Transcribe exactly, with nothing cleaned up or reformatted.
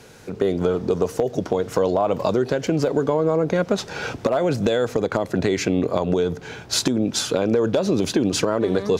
being the, the, the focal point for a lot of other tensions that were going on on campus. But I was there for the confrontation um, with students, and there were dozens of students surrounding mm-hmm. Nicholas